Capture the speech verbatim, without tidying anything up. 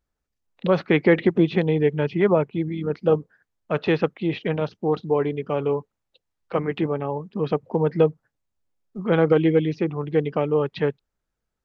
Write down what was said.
बस क्रिकेट के पीछे नहीं देखना चाहिए, बाकी भी मतलब अच्छे सबकी ना स्पोर्ट्स बॉडी निकालो, कमेटी बनाओ, तो सबको मतलब है ना गली गली से ढूंढ के निकालो अच्छे